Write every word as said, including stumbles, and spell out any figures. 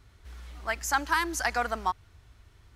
Like, sometimes I go to the mall.